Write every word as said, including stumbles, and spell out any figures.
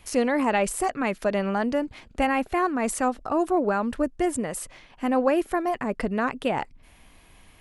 Sooner had I set my foot in London than I found myself overwhelmed with business, and away from it I could not get.